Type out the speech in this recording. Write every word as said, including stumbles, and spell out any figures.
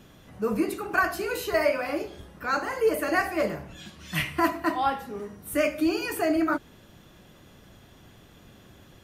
Duvido com pratinho cheio, hein? Fica uma delícia, né, filha? Ótimo. Sequinho, sem nenhuma...